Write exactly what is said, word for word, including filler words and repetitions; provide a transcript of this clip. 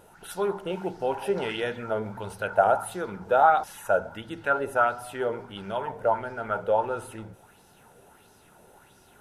Svoju knjigu počinje jednom konstatacijom da sa digitalizacijom i novim promenama dolazi